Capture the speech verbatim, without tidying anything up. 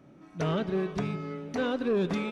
Nadredi, Nadredi.